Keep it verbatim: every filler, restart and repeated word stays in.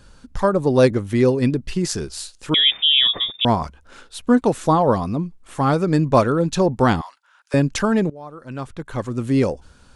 part of a leg of veal into pieces, three broad. Sprinkle flour on them, fry them in butter until brown, then turn in water enough to cover the veal.